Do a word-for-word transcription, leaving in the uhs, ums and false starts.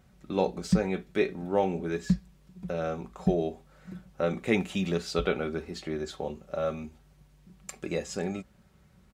lock. There's something a bit wrong with this um, core. Um, it came keyless, so I don't know the history of this one. Um, but yes, yeah,